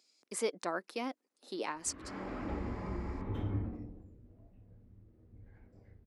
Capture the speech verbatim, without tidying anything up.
"Is it dark yet?" he asked.